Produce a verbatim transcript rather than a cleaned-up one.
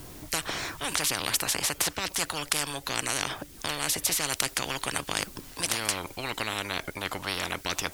Mutta onko se sellaista siis, että se patja kulkee mukana ja ollaan sitten sisällä taikka ulkona vai mitä? Joo, ulkonahan ne, ne kun viiää ne patjat